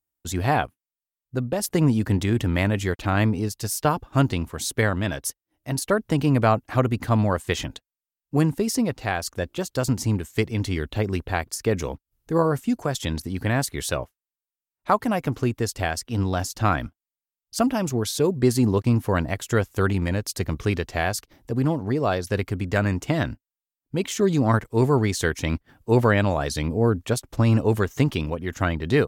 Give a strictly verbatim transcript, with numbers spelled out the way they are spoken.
you have. The best thing that you can do to manage your time is to stop hunting for spare minutes and start thinking about how to become more efficient. When facing a task that just doesn't seem to fit into your tightly packed schedule, there are a few questions that you can ask yourself. How can I complete this task in less time? Sometimes we're so busy looking for an extra thirty minutes to complete a task that we don't realize that it could be done in ten. Make sure you aren't over-researching, over-analyzing, or just plain overthinking what you're trying to do.